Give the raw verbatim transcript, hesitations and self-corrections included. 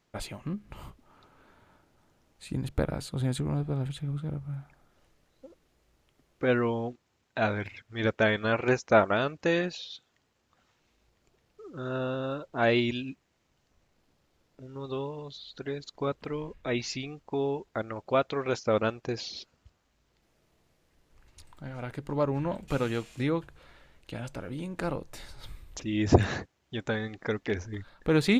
oración. Sin esperas, o sea, seguro para la fecha que buscar. Pero, a ver, mira, también hay restaurantes. Uh, hay uno, dos, tres, cuatro. Hay cinco, ah no, cuatro restaurantes. Ay, habrá que probar uno, pero yo digo que van a estar bien carotes. Sí, sí, yo también creo que sí. Pero sí,